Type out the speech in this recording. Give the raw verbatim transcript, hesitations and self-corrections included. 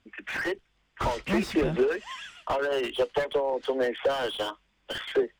C'est très tranquille, tu veux. Allez, j'attends ton, ton message. Hein. Merci.